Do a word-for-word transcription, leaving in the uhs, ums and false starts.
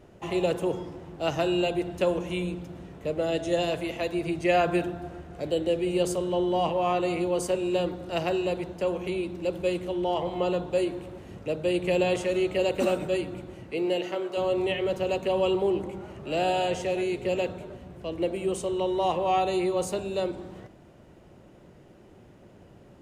راحلته أهل بالتوحيد، كما جاء في حديث جابر أن النبي صلى الله عليه وسلم أهل بالتوحيد: لبيك اللهم لبيك، لبيك لا شريك لك لبيك، إن الحمد والنعمة لك والملك لا شريك لك. فالنبي صلى الله عليه وسلم